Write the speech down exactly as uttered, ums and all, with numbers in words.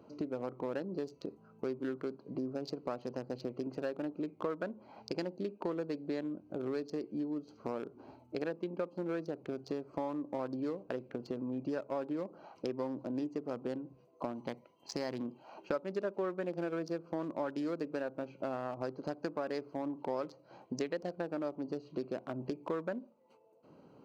যদি ব্যবহার করেন জাস্ট ওই ব্লুটুথ ডিভাইসের পাশে থাকা সেটিংসের আইকনে ক্লিক করবেন। এখানে ক্লিক করলে দেখবেন রয়েছে ইউজ ফর, এখানে তিনটা অপশন রয়েছে, একটা হচ্ছে ফোন অডিও, আরেকটা হচ্ছে মিডিয়া অডিও এবং নিচে পাবেন কন্ট্যাক্ট শেয়ারিং। সো আপনি যেটা করবেন এখানে রয়েছে ফোন অডিও, দেখবেন আপনার হয়তো থাকতে পারে ফোন কলস, যেটা থাক না কেন আপনি জাস্ট এটাকে আনটিক করবেন।